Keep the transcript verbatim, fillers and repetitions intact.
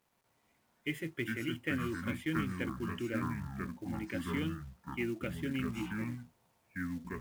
Es especialista en educación intercultural, comunicación y educación indígena.